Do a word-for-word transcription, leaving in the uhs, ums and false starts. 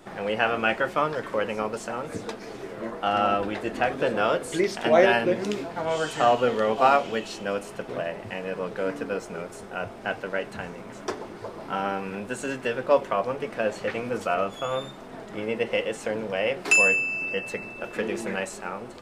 And we have a microphone recording all the sounds. Uh, we detect the notes Please and then tell the robot which notes to play, and it'll go to those notes at, at the right timings. Um, this is a difficult problem because hitting the xylophone, you need to hit a certain way for it to produce a nice sound.